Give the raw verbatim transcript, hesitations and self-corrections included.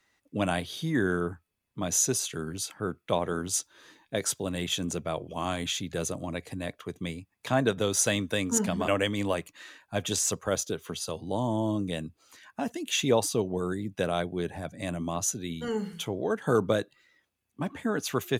when I hear my sister's, her daughter's explanations about why she doesn't want to connect with me, kind of those same things mm-hmm. come up. You know what I mean? Like, I've just suppressed it for so long. And I think she also worried that I would have animosity mm. toward her. But my parents for